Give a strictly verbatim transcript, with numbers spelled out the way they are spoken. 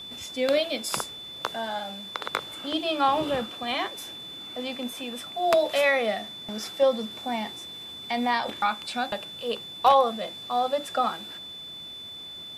it's doing. It's, um, it's eating all their plants. As you can see, this whole area was filled with plants, and that rock truck ate all of it. All of it's gone.